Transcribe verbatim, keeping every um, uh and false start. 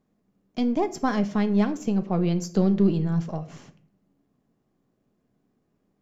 And that's what I find young Singaporeans don't do enough of